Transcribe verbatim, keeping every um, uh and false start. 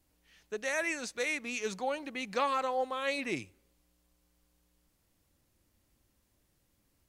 The daddy of this baby is going to be God Almighty.